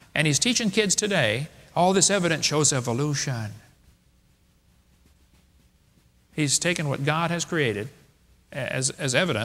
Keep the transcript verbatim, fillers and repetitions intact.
And he's teaching kids today, all this evidence shows evolution. He's taken what God has created as, as evidence